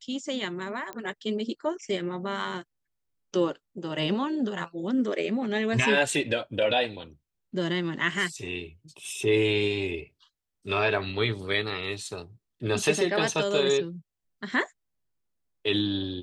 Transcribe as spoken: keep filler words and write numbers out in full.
aquí se llamaba, bueno, aquí en México se llamaba Dor- Doraemon, Doramon, Doraemon, algo así. Ah, sí, Do- Doraemon. Doraemon, ajá. Sí, sí. No, era muy buena esa. No Y sé que si sacaba alcanzaste todo a de ver su... Ajá. el,